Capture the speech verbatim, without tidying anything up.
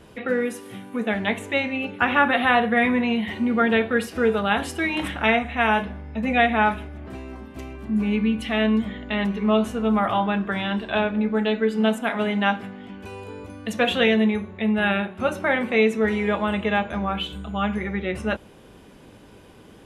diapers with our next baby. I haven't had very many newborn diapers for the last three. I've had, I think I have maybe ten, and most of them are all one brand of newborn diapers, and that's not really enough, especially in the new in the postpartum phase where you don't want to get up and wash laundry every day. So that